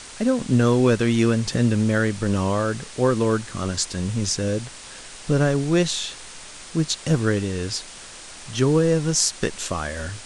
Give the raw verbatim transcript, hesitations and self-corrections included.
"I don't know whether you intend to marry Bernard or Lord Coniston," he said, "but I wish, whichever it is, joy of a Spitfire."